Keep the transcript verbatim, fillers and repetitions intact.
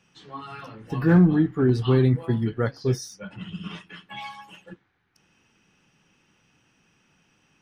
The Grim Reaper is waiting for you, Reckless.